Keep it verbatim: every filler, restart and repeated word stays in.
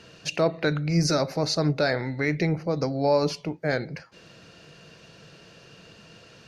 stopped at Giza for some time, waiting for the wars to end.